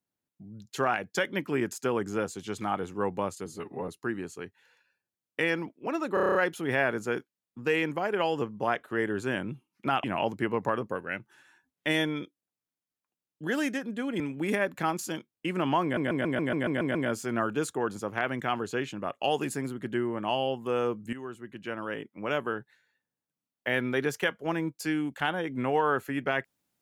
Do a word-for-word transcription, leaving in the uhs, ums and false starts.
tried. Technically, it still exists. It's just not as robust as it was previously. And one of the gripes we had is that they invited all the Black creators in, not, you know, all the people who are part of the program, and really didn't do anything. We had constant, even among us in our Discords and stuff, having conversation about all these things we could do and all the viewers we could generate and whatever. And they just kept wanting to kind of ignore our feedback